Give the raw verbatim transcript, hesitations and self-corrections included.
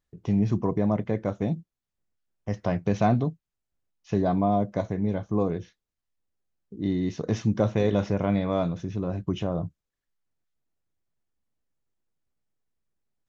tiene su propia marca de café, está empezando, se llama Café Miraflores y so- es un café de la Sierra Nevada, no sé si lo has escuchado.